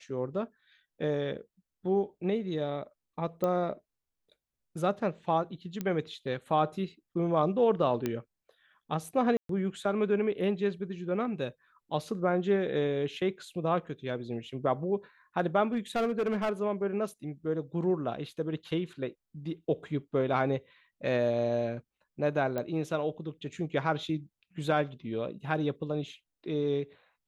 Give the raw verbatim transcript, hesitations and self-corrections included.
başlıyor orada. Ee, bu neydi ya? Hatta zaten Fa ikinci Mehmet işte Fatih unvanını da orada alıyor. Aslında hani bu yükselme dönemi en cezbedici dönem de asıl bence e, şey kısmı daha kötü ya bizim için. Ya bu hani ben bu yükselme dönemi her zaman böyle nasıl diyeyim böyle gururla işte böyle keyifle di- okuyup böyle hani e, ne derler insan okudukça çünkü her şey güzel gidiyor. Her yapılan iş e,